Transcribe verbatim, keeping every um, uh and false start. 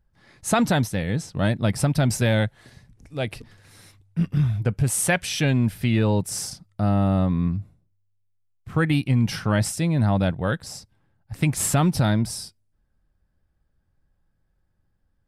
Sometimes there is, right? Like sometimes there, like the perception feels um, pretty interesting in how that works. I think sometimes